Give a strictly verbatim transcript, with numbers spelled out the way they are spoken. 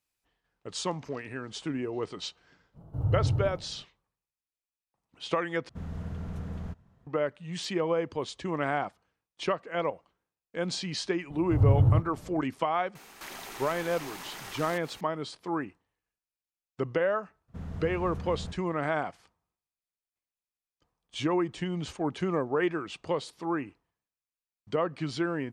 at some point here in studio with us. Best bets, starting at the back, U C L A plus two and a half. Chuck Edel, N C State Louisville under forty-five. Brian Edwards, Giants minus three. The Bear, Baylor plus two and a half. Joey Tunes Fortuna, Raiders plus three. Doug Kazarian,